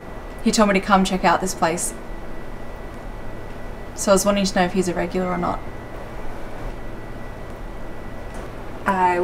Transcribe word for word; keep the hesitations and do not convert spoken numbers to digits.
He told me to come check out this place. So I was wanting to know if he's a regular or not. I